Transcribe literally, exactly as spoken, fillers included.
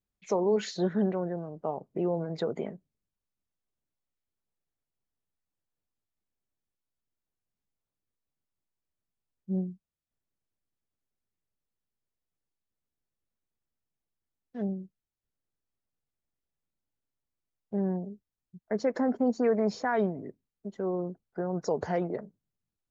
走路十分钟就能到，离我们酒店。嗯嗯嗯，而且看天气有点下雨，就不用走太远。